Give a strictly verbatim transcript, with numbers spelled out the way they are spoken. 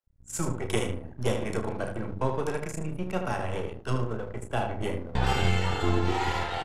Su pequeña, ya querido compartir un poco de lo que significa para él todo lo que está viviendo.